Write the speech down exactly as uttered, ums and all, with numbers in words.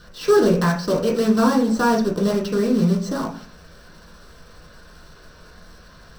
Surely, Axel, it may vie in size with the Mediterranean itself.